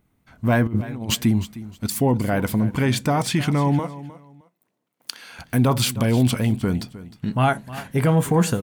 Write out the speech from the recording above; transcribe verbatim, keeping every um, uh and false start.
Wij hebben binnen ons team het voorbereiden van een presentatie genomen. En dat is bij ons één punt. Maar ik kan me voorstellen